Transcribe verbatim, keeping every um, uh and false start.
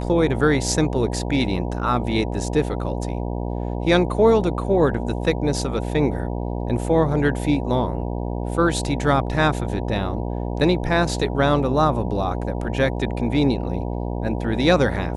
employed a very simple expedient to obviate this difficulty. He uncoiled a cord of the thickness of a finger and four hundred feet long. First he dropped half of it down, then he passed it round a lava block that projected conveniently, and threw the other half